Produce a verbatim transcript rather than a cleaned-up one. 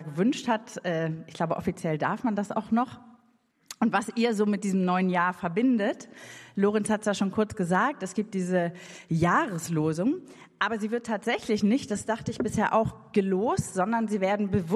gewünscht hat. Äh, ich glaube, offiziell darf man das auch noch. Und was ihr so mit diesem neuen Jahr verbindet. Lorenz hat es ja schon kurz gesagt, es gibt diese Jahreslosung, aber sie wird tatsächlich nicht, das dachte ich bisher auch, gelost, sondern sie werden bewusst